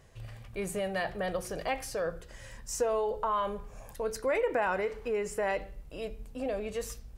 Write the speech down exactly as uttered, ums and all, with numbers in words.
is in that Mendelssohn excerpt. So um, what's great about it is that it, you know, you just